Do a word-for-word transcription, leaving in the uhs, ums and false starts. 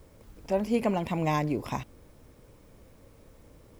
เจ้าหน้าที่กำลังทำงานอยู่ค่ะ